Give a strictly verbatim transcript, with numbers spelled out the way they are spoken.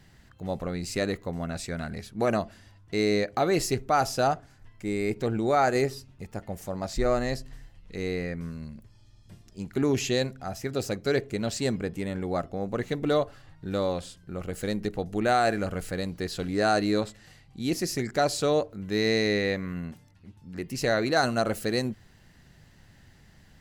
como provinciales como nacionales. Bueno, eh, a veces pasa que estos lugares, estas conformaciones, eh, incluyen a ciertos actores que no siempre tienen lugar, como por ejemplo los, los referentes populares, los referentes solidarios, y ese es el caso de um, Leticia Gavilán, una referente